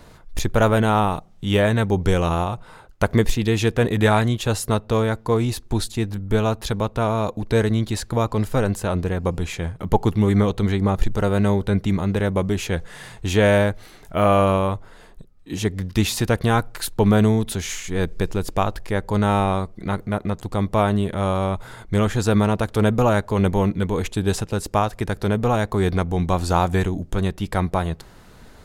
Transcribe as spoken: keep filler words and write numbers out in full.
připravená je nebo byla, tak mi přijde, že ten ideální čas na to, jako jí spustit, byla třeba ta úterní tisková konference Andreje Babiše. Pokud mluvíme o tom, že jí má připravenou ten tým Andreje Babiše, že, uh, že když si tak nějak vzpomenu, což je pět let zpátky, jako na, na, na, na tu kampaň uh, Miloše Zemana, tak to nebyla jako, nebo, nebo ještě deset let zpátky, tak to nebyla jako jedna bomba v závěru úplně té kampaně.